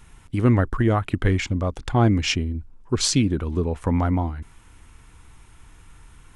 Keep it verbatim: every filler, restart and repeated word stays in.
Even my preoccupation about the time machine receded a little from my mind.